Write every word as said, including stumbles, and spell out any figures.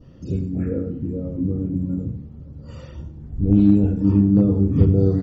سيئات أعمالنا من يهده الله فلا